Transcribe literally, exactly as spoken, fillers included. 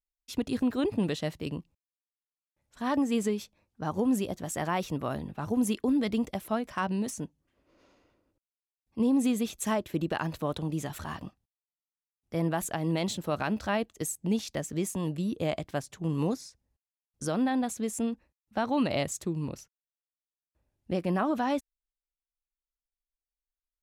sich mit ihren Gründen beschäftigen. Fragen Sie sich, warum Sie etwas erreichen wollen, warum Sie unbedingt Erfolg haben müssen. Nehmen Sie sich Zeit für die Beantwortung dieser Fragen. Denn was einen Menschen vorantreibt, ist nicht das Wissen, wie er etwas tun muss, sondern das Wissen, warum er es tun muss. Wer genau weiß,